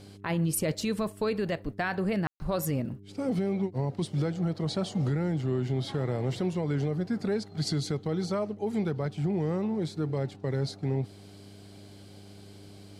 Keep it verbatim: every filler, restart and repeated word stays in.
A iniciativa foi do deputado Renato Roseno. Está havendo uma possibilidade de um retrocesso grande hoje no Ceará. Nós temos uma lei de noventa e três que precisa ser atualizada. Houve um debate de um ano, esse debate parece que não